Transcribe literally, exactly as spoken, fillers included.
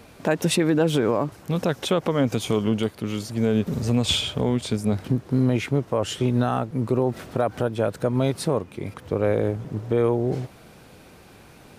Tak to się wydarzyło. No tak, trzeba pamiętać o ludziach, którzy zginęli za naszą ojczyznę. Myśmy poszli na grób prapradziadka mojej córki, który był